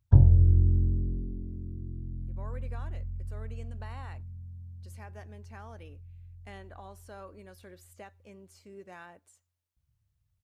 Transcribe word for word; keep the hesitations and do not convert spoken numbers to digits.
You've already got it. It's already in the bag. Just have that mentality. And also, you know, sort of step into that